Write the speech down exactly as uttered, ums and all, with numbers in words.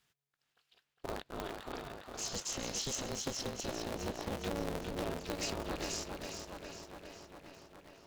Si c'est si c'est si c'est